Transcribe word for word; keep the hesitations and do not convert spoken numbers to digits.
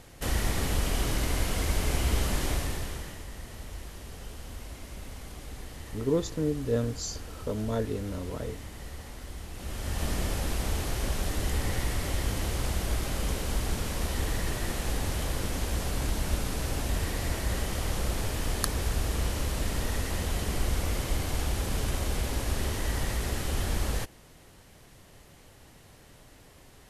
Грустный дэнс Хамали Навай.